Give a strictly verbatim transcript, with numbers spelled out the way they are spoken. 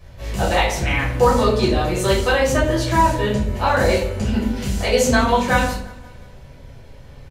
of X-Man. Poor Loki though, he's like, but I set this trap in. Alright. I guess not all traps